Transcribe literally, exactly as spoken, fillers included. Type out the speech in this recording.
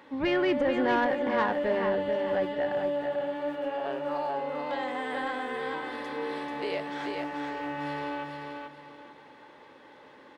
really does not happen like that. Like that.